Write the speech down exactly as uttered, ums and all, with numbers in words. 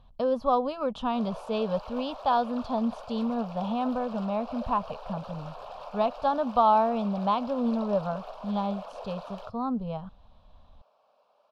It was while we were trying to save a three thousand ton steamer of the Hamburg American Packet Company, wrecked on a bar in the Magdalena River, United States of Colombia.